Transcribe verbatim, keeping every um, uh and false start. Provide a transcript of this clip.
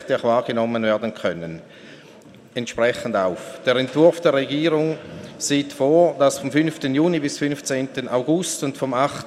wahrgenommen werden können. Entsprechend auf. Der Entwurf der Regierung sieht vor, dass vom fünften Juni bis fünfzehnten August und vom achten